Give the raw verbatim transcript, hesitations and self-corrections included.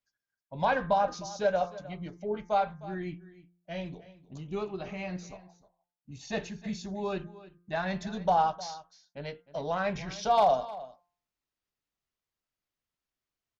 A miter box is set up to give you a forty-five degree angle, and you do it with a handsaw. You set your piece of wood down into the box, and it aligns your saw up.